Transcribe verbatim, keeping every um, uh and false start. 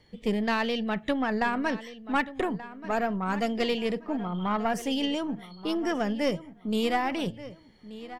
திருநாளில் மட்டும் அல்லாமல் மற்றும் வரும் மாதங்களில் இருக்கும் அமாவாசையிலும் இங்கு வந்து நீராடி